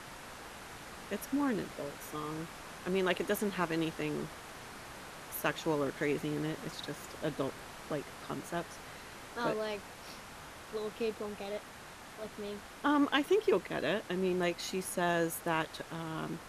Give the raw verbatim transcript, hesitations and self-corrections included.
It's more an adult song. I mean, like, it doesn't have anything sexual or crazy in it, it's just adult, like, concepts, Oh, but like, little kids won't get it, like me. Um, I think you'll get it. I mean, like, she says that, um